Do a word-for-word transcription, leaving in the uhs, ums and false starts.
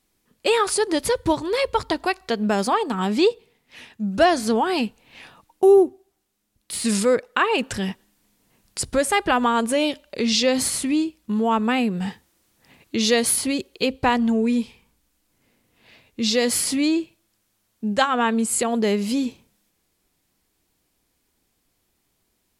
Et ensuite de ça, pour n'importe quoi que tu as besoin dans la vie, besoin, où tu veux être, tu peux simplement dire « Je suis moi-même. Je suis épanouie. Je suis dans ma mission de vie. »